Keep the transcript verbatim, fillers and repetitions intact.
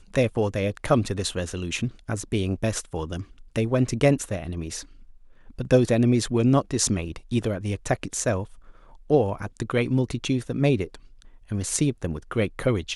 Therefore they had come to this resolution as being best for them. They went against their enemies. But those enemies were not dismayed either at the attack itself or at the great multitudes that made it, and received them with great courage.